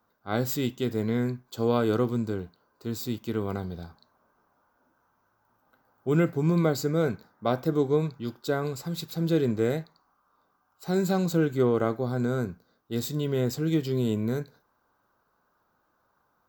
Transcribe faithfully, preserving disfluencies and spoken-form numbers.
알 수 있게 되는 저와 여러분들 될 수 있기를 원합니다. 오늘 본문 말씀은 마태복음 육 장 삼십삼 절인데 산상설교라고 하는 예수님의 설교 중에 있는